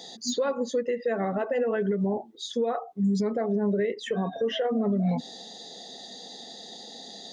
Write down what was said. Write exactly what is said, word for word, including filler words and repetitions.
Soit vous souhaitez faire un rappel au règlement, soit vous interviendrez sur un prochain amendement.